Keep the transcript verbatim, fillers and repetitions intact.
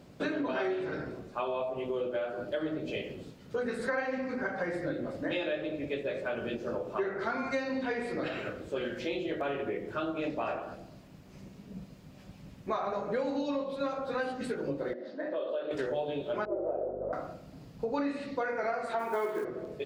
全部配慮されています。How often you go to the bathroom, everything changes. それで使いにくい体質になりますね。And I think you get that kind of internal power. 還元体質になっています。So you're changing your body to be a 還元 body. まああの両方の綱綱引きしてると思ったらいいですね。So it's like if you're holding. ここに引っ張れたらさんかい起きる。